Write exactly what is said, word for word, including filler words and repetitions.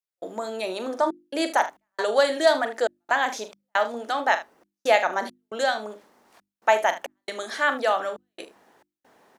โอ้มึงอย่างนี้มึงต้องรีบจัดการแล้วเว้ยเรื่องมันเกิดตั้งอาทิตย์แล้วมึงต้องแบบเคลียร์กับมันให้รู้เรื่องมึงไปจัดการเลยมึงห้ามยอมนะเว้ย